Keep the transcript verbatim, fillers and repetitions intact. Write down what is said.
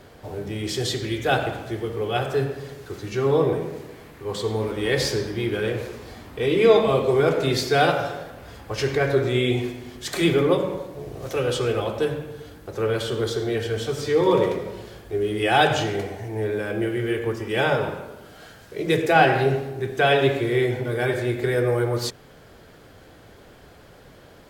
di sensibilità che tutti voi provate tutti i giorni, il vostro modo di essere, di vivere, e io come artista ho cercato di scriverlo attraverso le note, attraverso queste mie sensazioni, nei miei viaggi, nel mio vivere quotidiano, i dettagli, dettagli che magari ti creano emozioni.